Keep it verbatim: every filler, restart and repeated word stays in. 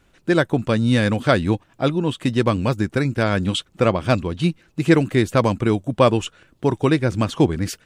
de la compañía en Ohio, algunos que llevan más de treinta años trabajando allí, dijeron que estaban preocupados por colegas más jóvenes